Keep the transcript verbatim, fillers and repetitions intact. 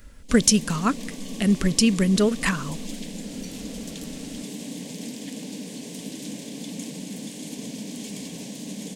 Pretty Cock and Pretty Brindled Cow.